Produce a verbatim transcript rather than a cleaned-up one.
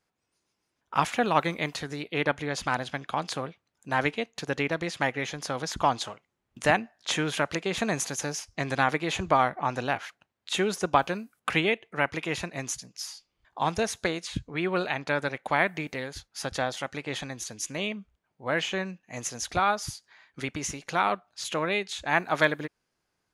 After logging into the A W S Management Console, navigate to the Database Migration Service console. Then choose Replication Instances in the navigation bar on the left. Choose the button Create Replication Instance. On this page, we will enter the required details such as replication instance name, version, instance class, V P C cloud, storage, and availability.